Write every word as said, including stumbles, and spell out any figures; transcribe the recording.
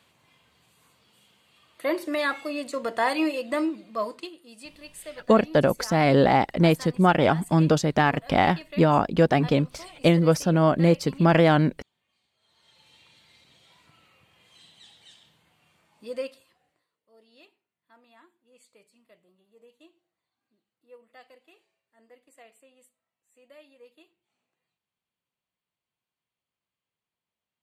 Ortodokseille Neitsyt Maria on tosi tärkeä ja jotenkin, en nyt voi sanoa Neitsyt Marian